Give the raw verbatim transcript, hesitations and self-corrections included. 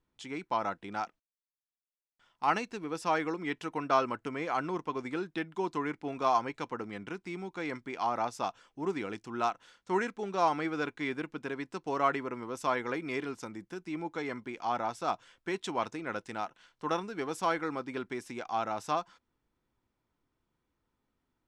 வெற்றியை பாராட்டினார். அனைத்து விவசாயிகளும் ஏற்றுக்கொண்டால் மட்டுமே அன்னூர் பகுதியில் டிட்கோ தொழிற்பூங்கா அமைக்கப்படும் என்று திமுக எம்பி ஆர் ராசா உறுதியளித்துள்ளார். தொழிற்பூங்கா அமைவதற்கு எதிர்ப்பு தெரிவித்து போராடி வரும் விவசாயிகளை நேரில் சந்தித்து திமுக எம்பி ஆர் ராசா பேச்சுவார்த்தை நடத்தினார். தொடர்ந்து விவசாயிகள் மத்தியில் பேசிய ஆர் ராசா,